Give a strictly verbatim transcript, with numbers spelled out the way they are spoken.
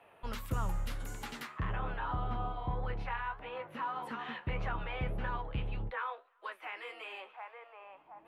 on the floor. I don't know what y'all been told. Bitch, your mans know if you don't, what's happening?